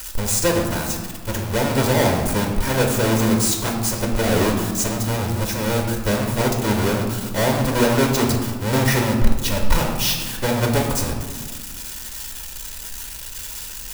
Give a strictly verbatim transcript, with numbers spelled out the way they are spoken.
Instead of that, it wanders on from paraphrasing of scraps of the play, sometimes literal, then quite idiom, on to the alleged motion picture punch, when the Doctor